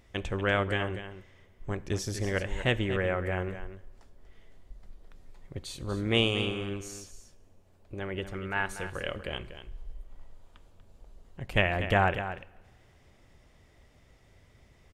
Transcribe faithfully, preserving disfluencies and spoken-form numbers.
into railgun. Went, this is going to go to heavy railgun, which remains, and then we get to massive railgun. Okay, I got it.